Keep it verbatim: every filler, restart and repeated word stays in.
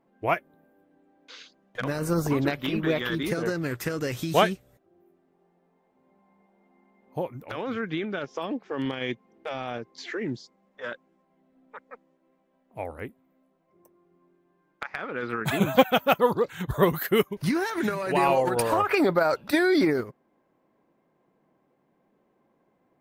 What? Mazzles, your necky, wacky, tilde, or tilde, hee hee. Oh, no. No one's redeemed that song from my uh, streams yet. All right. I have it as a redeemed. Roku. You have no idea wow, what we're Aurora. talking about, do you?